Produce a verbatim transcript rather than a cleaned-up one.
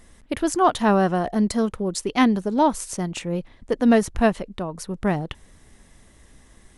It was not, however, until towards the end of the last century that the most perfect dogs were bred.